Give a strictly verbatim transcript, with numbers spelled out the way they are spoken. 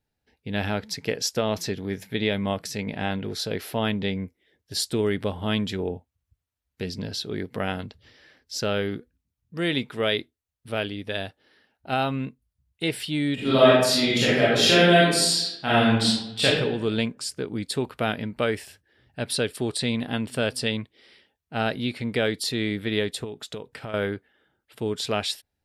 you know, how to get started with video marketing and also finding the story behind your business or your brand. So really great value there. Um, if you'd like to check out the show notes and check out all the links that we talk about in both episode fourteen and thirteen, uh, you can go to videotalks dot co forward slash